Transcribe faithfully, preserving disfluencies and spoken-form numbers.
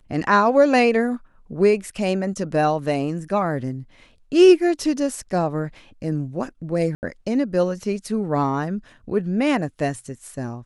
An hour later, Wiggs came into Belvane's garden, eager to discover in what way her inability to rhyme would manifest itself.